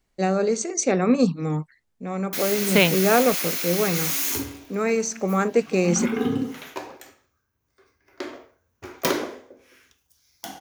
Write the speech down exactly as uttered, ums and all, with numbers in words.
La adolescencia lo mismo, no no podés Sí. descuidarlo porque, bueno, no es como antes que se